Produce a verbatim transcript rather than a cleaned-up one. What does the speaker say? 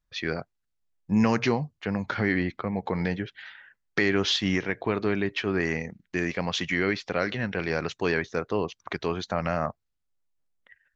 ciudad. No yo, yo nunca viví como con ellos, pero sí recuerdo el hecho de, de, digamos, si yo iba a visitar a alguien, en realidad los podía visitar a todos, porque todos estaban a